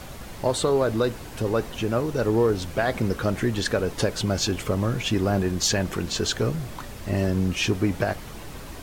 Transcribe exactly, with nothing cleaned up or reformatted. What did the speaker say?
Also, I'd like to let you know that Aurora's back in the country. Just got a text message from her. She landed in San Francisco, and she'll be back